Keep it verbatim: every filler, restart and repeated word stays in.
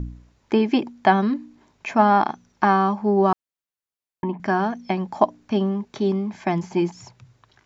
David Tham, Chua Ah Huwa Monica and Kwok Peng Kin Francis.